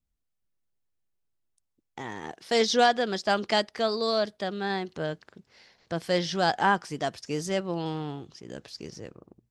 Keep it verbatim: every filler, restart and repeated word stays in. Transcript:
Ah, feijoada, mas está um bocado de calor também para para feijoada. Ah, cozida à portuguesa é bom. Cozida à portuguesa é bom.